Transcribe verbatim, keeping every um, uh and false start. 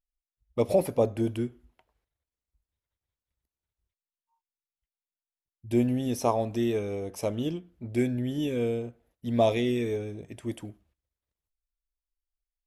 Bah pourquoi on fait pas deux deux? Deux nuits, ça rendait euh, que ça mille. Deux nuits, euh, il marrait euh, et tout et tout.